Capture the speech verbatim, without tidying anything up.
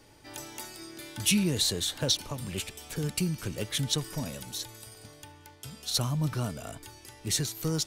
G S S has published thirteen collections of poems. Samagana is his first